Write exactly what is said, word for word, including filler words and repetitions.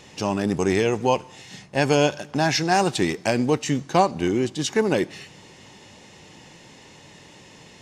on anybody here of whatever nationality, and what you can't do is discriminate.